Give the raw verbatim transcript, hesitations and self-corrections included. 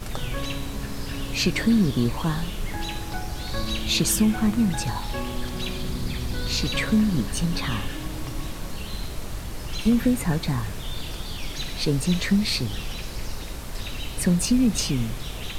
是春雨梨花，是松花酿酒，是春雨煎茶。莺飞草长，人间春时。从今日起，